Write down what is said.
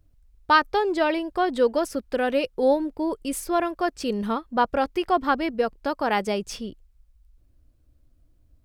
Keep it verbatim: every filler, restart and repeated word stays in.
ପାତଞ୍ଜଳିଙ୍କ ଯୋଗସୂତ୍ରରେ ଓମ୍‌କୁ ଈଶ୍ୱରଙ୍କ ଚିହ୍ନ ବା ପ୍ରତୀକ ଭାବେ ବ୍ୟକ୍ତ କରାଯାଇଛି ।